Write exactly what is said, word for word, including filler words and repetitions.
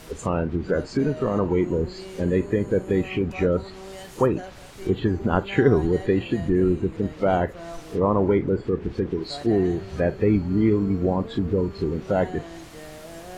times is that students are on a wait list and they think that they should just wait, which is not true. What they should do is, if in fact they're on a wait list for a particular school that they really want to go to. In fact, if